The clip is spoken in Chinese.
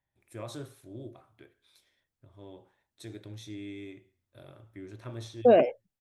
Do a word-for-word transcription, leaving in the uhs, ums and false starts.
主要是服务吧，对。然后这个东西，呃，比如说他们是对。